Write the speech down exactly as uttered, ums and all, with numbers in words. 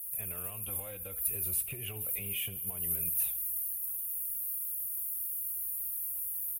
and around the viaduct is a scheduled ancient monument.